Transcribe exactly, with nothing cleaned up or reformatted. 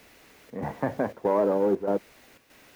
Claude always up.